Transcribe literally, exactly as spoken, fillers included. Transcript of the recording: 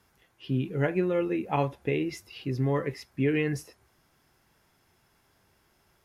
He regularly outpaced his more experienced